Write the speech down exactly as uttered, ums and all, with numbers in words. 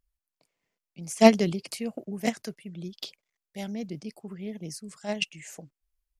Une salle de lecture ouverte au public permet de découvrir les ouvrages du fonds.